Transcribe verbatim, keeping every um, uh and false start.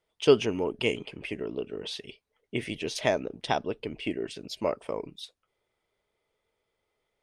Children won't gain computer literacy if you just hand them tablet computers and smartphones.